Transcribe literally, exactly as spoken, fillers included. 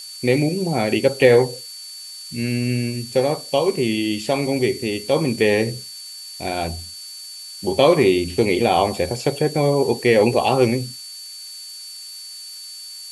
nếu muốn mà đi cáp treo. Ừm, sau đó tối thì xong công việc thì tối mình về. à, Buổi tối thì tôi nghĩ là ông sẽ sắp xếp nó ok ổn thỏa hơn ấy.